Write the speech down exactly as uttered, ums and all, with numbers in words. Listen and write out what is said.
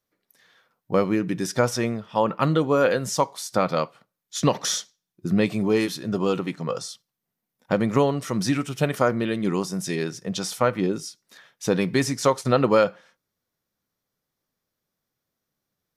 where we'll be discussing how an underwear and socks startup, Snox, is making waves in the world of e-commerce. Having grown from zero to twenty-five million euros in sales in just five years, selling basic socks and underwear,